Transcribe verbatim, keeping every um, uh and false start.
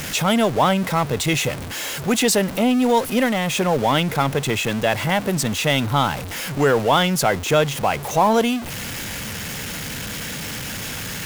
China Wine Competition, which is an annual international wine competition that happens in Shanghai, where wines are judged by quality,